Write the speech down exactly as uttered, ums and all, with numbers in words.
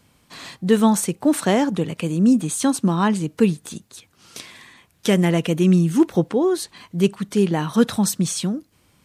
devant ses confrères de l'Académie des sciences morales et politiques. Canal Académie vous propose d'écouter la retransmission